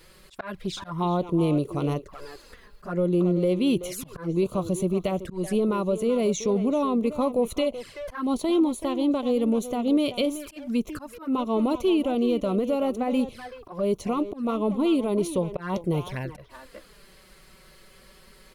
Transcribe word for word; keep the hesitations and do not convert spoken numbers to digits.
کشور پیشنهاد نمی کند. کارولین لویت، سخنگوی کاخ سفید، در توضیح مواضع رئیس جمهور آمریکا گفته تماس‌های مستقیم و غیر مستقیم استیو ویتکاف با مقامات ایرانی ادامه دارد، ولی آقای ترامپ با مقام‌های ایرانی صحبت نکرده.